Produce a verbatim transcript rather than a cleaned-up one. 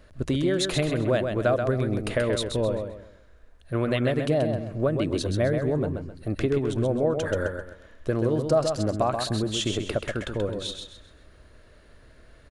But the years came and went without bringing the careless boy. And when they met again, Wendy was a married woman, and Peter was no more to her than a little dust in the box in which she had kept her toys.